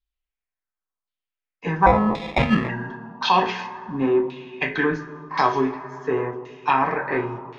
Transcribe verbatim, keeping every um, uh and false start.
Efallai un corff neu eglwys cafwyd sef ar ei